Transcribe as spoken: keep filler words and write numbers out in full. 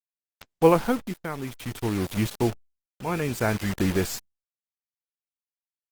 Well, I hope you found these tutorials useful. My name's Andrew Davis.